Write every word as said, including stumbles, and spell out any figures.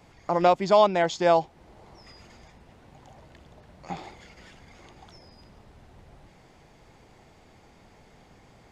I don't know if he's on there still.